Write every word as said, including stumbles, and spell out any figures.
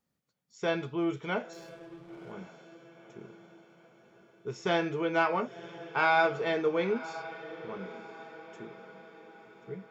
Send blue to connect. One, two. The Sens win that one. Avs and the Wings. One, two, three.